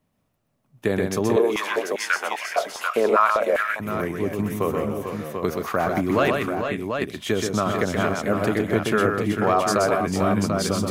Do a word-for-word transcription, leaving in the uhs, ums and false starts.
then it's a little easier to cannot looking photo with crappy light. It's just not going to happen. Ever take a picture of people outside at noon when the sun's